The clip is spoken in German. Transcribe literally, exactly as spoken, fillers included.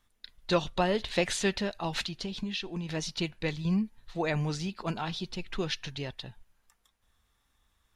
Doch bald wechselte auf die Technische Universität Berlin, wo er Musik und Architektur studierte.